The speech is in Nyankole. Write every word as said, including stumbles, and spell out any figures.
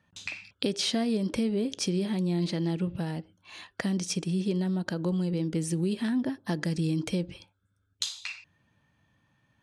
Ekishaayi Entebbe kiri aha nyanja Narubaare kandi kiri haihi n'amaka g'omwebembezi w'eihanga agari Entebbe.